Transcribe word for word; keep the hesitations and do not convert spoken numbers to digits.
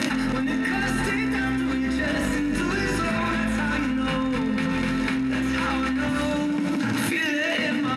When the cuts stay down through your chest into his own, that's how you know, that's how I know. I feel it in my